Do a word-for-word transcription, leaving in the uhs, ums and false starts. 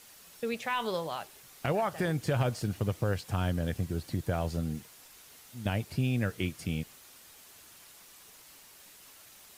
So we traveled a lot. I walked time. into Hudson for the first time, and I think it was two thousand nineteen or eighteen.